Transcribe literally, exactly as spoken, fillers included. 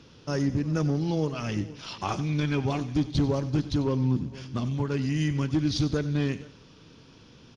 പിന്നെ മുന്നൂറായി. അങ്ങനെ വർദ്ധിച്ചു വർദ്ധിച്ചു വന്ന് നമ്മുടെ ഈ മജ്‌ലിസ് തന്നെ